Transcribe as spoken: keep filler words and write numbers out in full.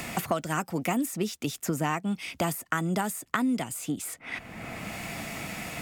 Frau Draco ganz wichtig zu sagen, dass anders anders hieß.